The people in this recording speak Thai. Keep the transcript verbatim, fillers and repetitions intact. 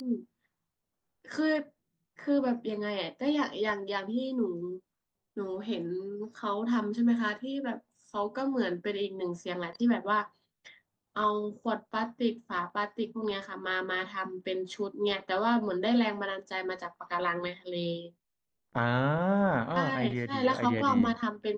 อืมคือคือแบบยังไงอะก็อย่างอย่างอย่างที่หนูหนูเห็นเขาทำใช่ไหมคะที่แบบเขาก็เหมือนเป็นอีกหนึ่งเสียงแหละที่แบบว่าเอาขวดพลาสติกฝาพลาสติกพวกเนี้ยค่ะมามาทำเป็นชุดเนี่ยแต่ว่าเหมือนได้แรงบันดาลใจมาจากปะการังในทะเล อ่าเออใช่ไอเดียดีใช่แล้วไอเดียดีเขาก็เอามาทำเป็น